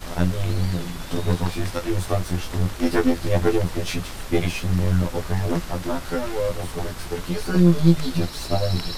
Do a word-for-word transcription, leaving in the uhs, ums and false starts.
Они в этой статье инстанции, что эти объекты необходимо включить в перечень ОКЛ, однако русская экспертиза не видит оснований